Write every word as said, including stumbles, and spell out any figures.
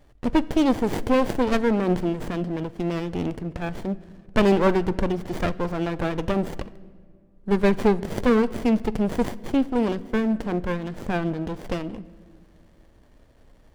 Epictetus is scarcely ever mentioned the sentiment of humanity and compassion, but in order to put his disciples on their guard against it. The virtue of the Stoics seems to consist chiefly in a firm temper and a sound understanding.